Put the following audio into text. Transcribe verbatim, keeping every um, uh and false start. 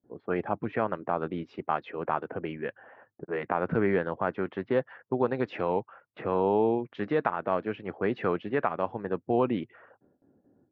所以他不需要那么大的力气把球打得特别远，对不对？打得特别远的话，就直接如果那个球球直接打到，就是你回球直接打到后面的玻璃，